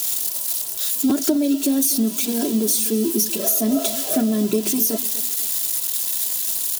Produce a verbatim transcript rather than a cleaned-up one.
North America's nuclear industry is exempt from mandatory certification.